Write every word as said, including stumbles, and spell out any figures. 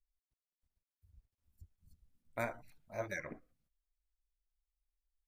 Eh, è vero.